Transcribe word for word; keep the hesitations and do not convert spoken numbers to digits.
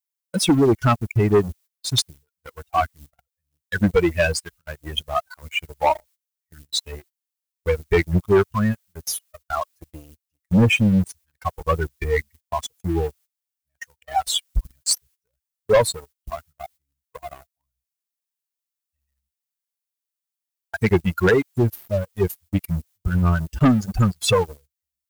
That's a really complicated system that we're talking about. Everybody has different ideas about how it should evolve here in the state. We have a big nuclear plant that's about to be decommissioned, and a couple of other big fossil fuel, natural gas plants that we're also talking about being brought on. I think it would be great if uh, if we can bring on tons and tons of solar